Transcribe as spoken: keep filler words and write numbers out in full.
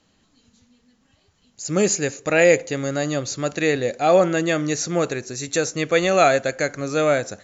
в смысле в проекте мы на нем смотрели а он на нем не смотрится сейчас не поняла это как называется